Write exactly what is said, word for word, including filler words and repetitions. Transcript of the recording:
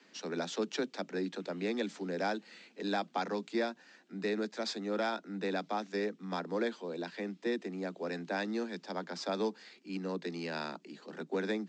Sobre las ocho está previsto también el funeral en la parroquia de Nuestra Señora de la Paz de Marmolejo. El agente tenía cuarenta años, estaba casado y no tenía hijos. Recuerden